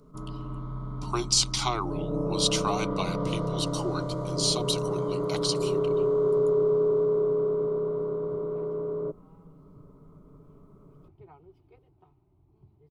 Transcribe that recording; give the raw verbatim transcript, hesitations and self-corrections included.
Prince Cairo was tried by a people's court and subsequently executed.